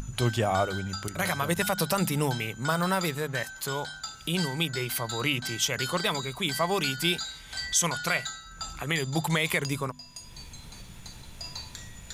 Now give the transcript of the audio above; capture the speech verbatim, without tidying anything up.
tutto chiaro, quindi poi... Raga, ma avete fatto tanti nomi, ma non avete detto i nomi dei favoriti. Cioè, ricordiamo che qui i favoriti sono tre. Almeno i bookmaker dicono